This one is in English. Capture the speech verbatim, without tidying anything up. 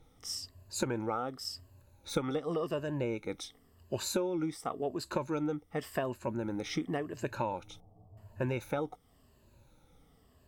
some in rags, some little other than naked, or so loose that what was covering them had fell from them in the shooting out of the cart, and they fell